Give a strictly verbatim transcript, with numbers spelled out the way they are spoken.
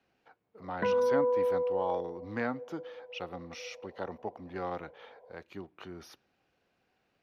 mais recente, eventualmente. Já vamos explicar um pouco melhor aquilo que se